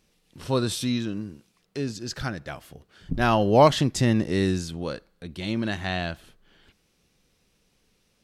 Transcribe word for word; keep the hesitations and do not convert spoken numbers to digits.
for the season is is kind of doubtful. Now, Washington is, what, a game and a half